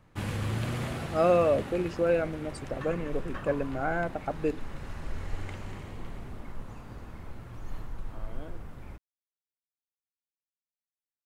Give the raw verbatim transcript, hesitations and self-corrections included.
اه كل شويه يعمل نفسه تعبان ويروح يتكلم معاه فحبيته.